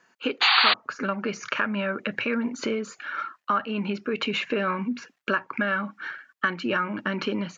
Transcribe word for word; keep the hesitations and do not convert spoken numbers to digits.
Hitchcock's longest cameo appearances are in his British films Blackmail and Young and Innocent.